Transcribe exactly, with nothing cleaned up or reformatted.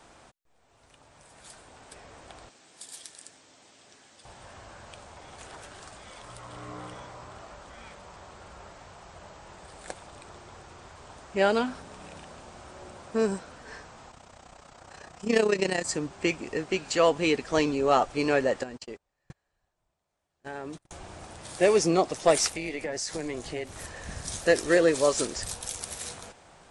Yana? Uh, you know we're going to have some big, a big job here to clean you up. You know that, don't you? Um, that was not the place for you to go swimming, kid. That really wasn't.